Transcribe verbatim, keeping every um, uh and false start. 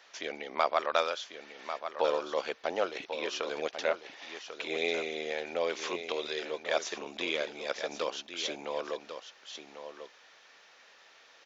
más valoradas por los españoles, y eso demuestra que no es fruto de lo que hacen un día ni hacen dos, sino lo